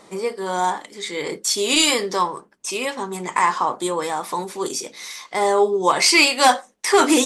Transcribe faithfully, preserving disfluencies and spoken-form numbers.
你这个就是体育运动、体育方面的爱好比我要丰富一些。呃，我是一个特别